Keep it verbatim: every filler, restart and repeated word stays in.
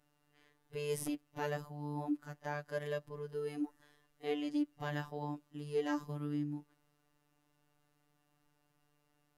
Basic පළහුවෝම් කතා කරලා පුරුදු වෙමු. එළිදි පළහුවෝම් ලියලා හුරු වෙමු.